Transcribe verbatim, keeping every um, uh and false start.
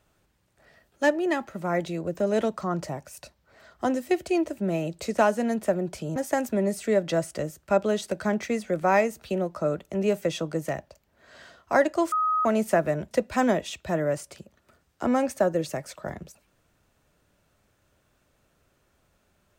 Let me now provide you with a little context. On the fifteenth of May, two thousand seventeen, Afghanistan's Ministry of Justice published the country's revised penal code in the official gazette. Article twenty-seven to punish pederasty, amongst other sex crimes.